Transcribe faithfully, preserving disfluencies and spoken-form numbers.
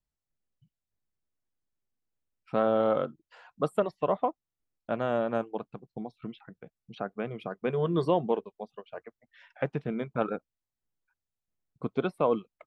ف بس انا الصراحه، انا انا المرتبات في مصر مش عجباني مش عجباني مش عجباني، والنظام برضه في مصر مش عاجبني. حته ان انت، كنت لسه اقول لك،